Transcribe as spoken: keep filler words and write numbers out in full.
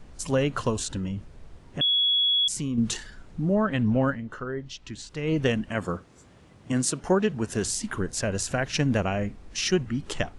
lay close to me, and I seemed more and more encouraged to stay than ever, and supported with a secret satisfaction that I should be kept.